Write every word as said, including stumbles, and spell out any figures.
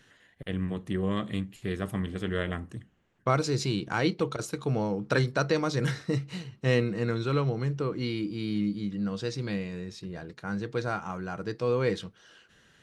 el motivo en que esa familia salió adelante. Parce, sí, ahí tocaste como treinta temas en, en, en un solo momento y, y- y no sé si me si alcance pues a hablar de todo eso.